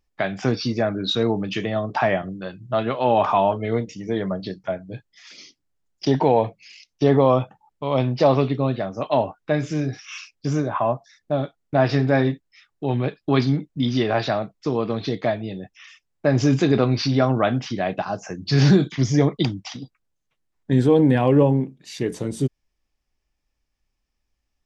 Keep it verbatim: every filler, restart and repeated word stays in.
感测器这样子，所以我们决定用太阳能。然后就哦好，没问题，这也蛮简单的。结果结果我们教授就跟我讲说，哦，但是就是好，那那现在我们我已经理解他想要做的东西的概念了，但是这个东西要用软体来达成，就是不是用硬体。你说你要用写程式，